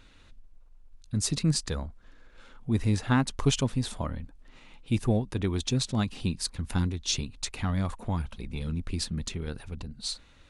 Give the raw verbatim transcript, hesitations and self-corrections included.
And sitting still, with his hat pushed off his forehead, he thought that it was just like Heat's confounded cheek to carry off quietly the only piece of material evidence.